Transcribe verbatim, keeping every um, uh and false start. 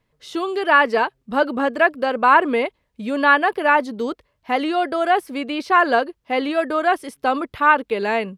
शुंग राजा भगभद्रक दरबारमे यूनानक राजदूत हेलिओडोरस विदिशा लग हेलिओडोरस स्तम्भ ठाढ़ कयलनि।